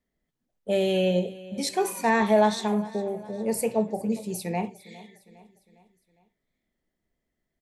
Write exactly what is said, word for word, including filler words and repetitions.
É, descansar, relaxar um pouco. Eu sei que é um pouco difícil, né?